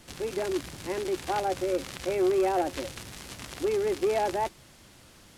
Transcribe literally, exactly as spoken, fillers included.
freedom and equality a reality. We revere that